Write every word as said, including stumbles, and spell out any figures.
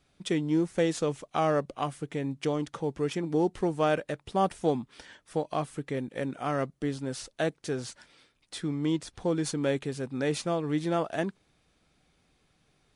A new phase of Arab-African joint cooperation will provide a platform for African and Arab business actors to meet policymakers at national, regional and